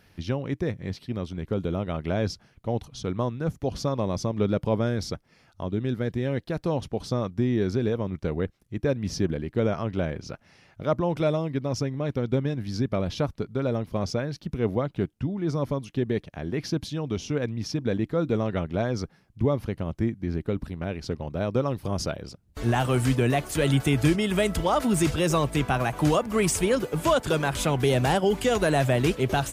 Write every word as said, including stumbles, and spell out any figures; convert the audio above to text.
région étaient inscrits dans une école de langue anglaise contre seulement neuf pour cent dans l'ensemble de la province. En deux mille vingt et un, quatorze pour cent des élèves en Outaouais étaient admissibles à l'école anglaise. Rappelons que la langue d'enseignement est un domaine visé par la Charte de la langue française qui prévoit que tous les enfants du Québec, à l'exception de ceux admissibles à l'école de langue anglaise, doivent fréquenter des écoles primaires et secondaires de langue française. La revue de l'actualité deux mille vingt-trois vous est présentée par la Coop Gracefield, votre marchand B M R au cœur de la vallée, et par